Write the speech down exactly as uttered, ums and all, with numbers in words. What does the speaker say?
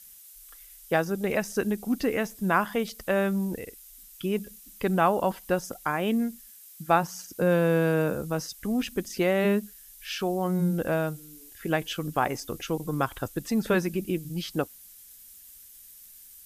Ja, so eine erste 'ne gute erste Nachricht, ähm, geht genau auf das ein, was äh, was du speziell schon, ähm, vielleicht schon weißt und schon gemacht hast, beziehungsweise geht eben nicht nur